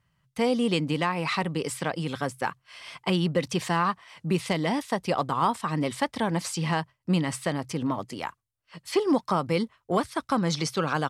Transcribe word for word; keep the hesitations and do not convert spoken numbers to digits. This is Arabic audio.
تالي لاندلاع حرب إسرائيل غزة، أي بارتفاع بثلاثة أضعاف عن الفترة نفسها من السنة الماضية. في المقابل، وثق مجلس العلاقات